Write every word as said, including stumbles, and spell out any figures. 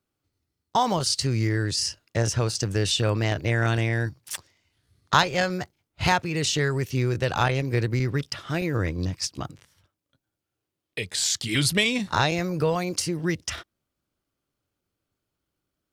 almost two years as host of this show, Matt and Air on Air. I am happy to share with you that I am going to be retiring next month. Excuse me? I am going to retire.